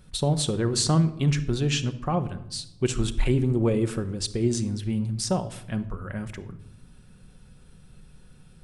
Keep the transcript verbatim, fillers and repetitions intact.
So also there was some interposition of providence, which was paving the way for Vespasian's being himself emperor afterward.